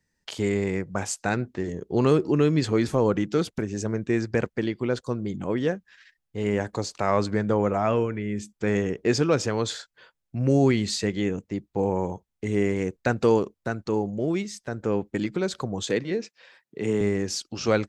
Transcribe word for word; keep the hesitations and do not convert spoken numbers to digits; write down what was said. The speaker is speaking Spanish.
Que bastante. Uno, uno de mis hobbies favoritos precisamente es ver películas con mi novia, eh, acostados viendo brownies. Este, eso lo hacemos muy seguido, tipo, eh, tanto, tanto movies, tanto películas como series. Es usual